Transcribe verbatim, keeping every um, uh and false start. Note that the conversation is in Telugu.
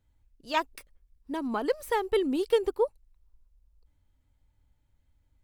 యాక్. నా మలం శాంపిల్ మీకెందుకు?